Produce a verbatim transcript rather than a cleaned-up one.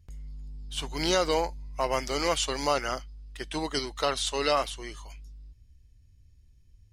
Su cuñado abandonó a su hermana, que tuvo que educar sola a su hijo.